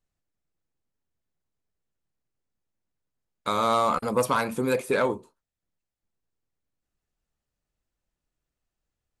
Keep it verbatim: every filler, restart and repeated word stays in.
آه انا بسمع عن الفيلم ده كتير قوي.